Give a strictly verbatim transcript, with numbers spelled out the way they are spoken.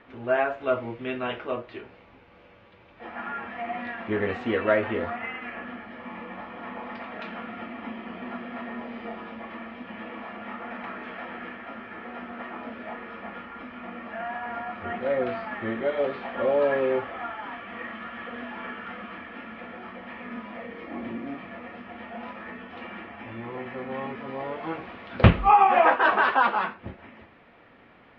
The last level of Midnight Club two. You're going to see it right here. Here it goes. Here it goes. Oh. Come on, come on, come on. Oh!